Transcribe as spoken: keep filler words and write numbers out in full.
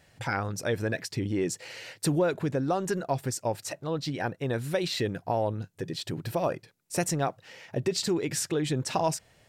pounds over the next two years to work with the London Office of Technology and Innovation on the digital divide, setting up a digital exclusion task